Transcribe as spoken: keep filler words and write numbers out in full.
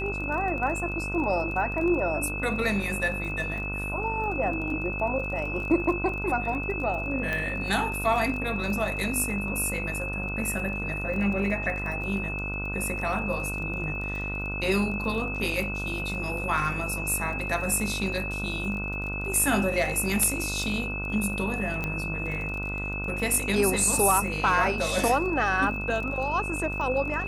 A gente vai, vai se acostumando, vai caminhando. Os probleminhas da vida, né? Ô, oh, meu amigo, e como tem? Mas vamos que vamos. É, não, falar em problemas, olha, eu não sei você, mas eu tava pensando aqui, né? Falei, não, vou ligar pra Karina, porque eu sei que ela gosta, menina. Eu coloquei aqui de novo a Amazon, sabe? Tava assistindo aqui, pensando, aliás, em assistir uns doramas, mulher. Porque assim, eu, eu não sei sou você, apaixonada. Eu Nossa, você falou minha